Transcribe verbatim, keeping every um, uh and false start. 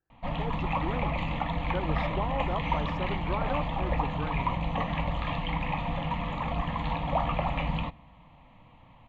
Heads of grain that were swallowed up by seven dried up heads of grain.